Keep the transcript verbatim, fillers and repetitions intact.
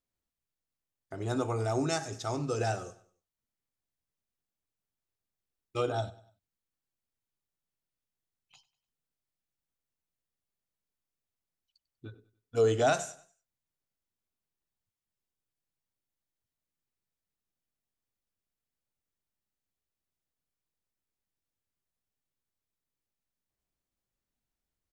Caminando por la laguna, el chabón dorado. Dorado. ¿Lo ubicás?